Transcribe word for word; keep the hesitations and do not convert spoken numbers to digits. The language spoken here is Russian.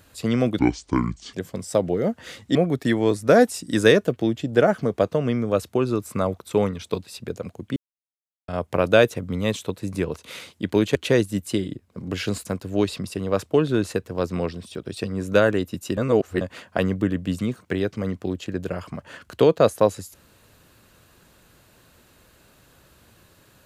Они могут оставить телефон с собой и могут его сдать, и за это получить драхмы, потом ими воспользоваться на аукционе, что-то себе там купить, продать, обменять, что-то сделать. И получать часть детей, большинство, восемьдесят, они воспользовались этой возможностью, то есть они сдали эти телефоны, они были без них, при этом они получили драхмы. Кто-то остался с